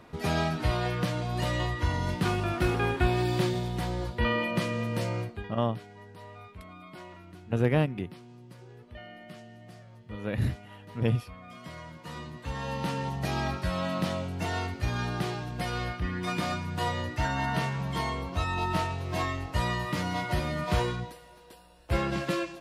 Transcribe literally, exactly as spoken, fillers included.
اه مزاجنجي مزاج... ماشي.